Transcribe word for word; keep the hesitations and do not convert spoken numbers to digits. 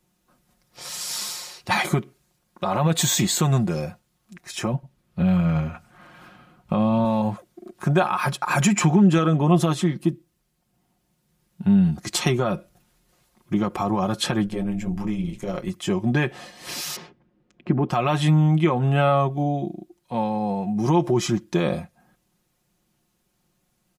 야, 이거 알아맞힐 수 있었는데. 그쵸? 예. 어, 근데 아주, 아주 조금 잘한 거는 사실 이렇게, 음, 그 차이가 우리가 바로 알아차리기에는 좀 무리가 있죠. 근데, 이렇게 뭐 달라진 게 없냐고, 어, 물어보실 때,